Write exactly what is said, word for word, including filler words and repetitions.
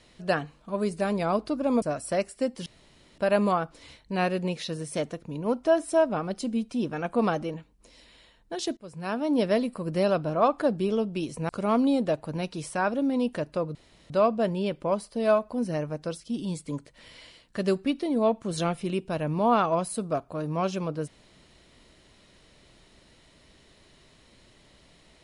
Dan. Ovo izdanje Autograma za Sekstet Paramoa. Narednih šezdesetak minuta sa vama će biti Ivana Komadina. Naše poznavanje velikog dela baroka bilo bi skromnije da kod nekih savremenika tog doba nije postojao konzervatorski instinkt. Kada je u pitanju opus Jean-Philippe Rameau, osoba koju možemo da